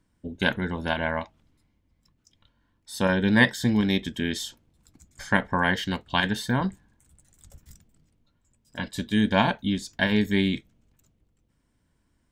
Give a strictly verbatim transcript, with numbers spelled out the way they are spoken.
we'll get rid of that error. So the next thing we need to do is preparation of play the sound. And to do that, use A V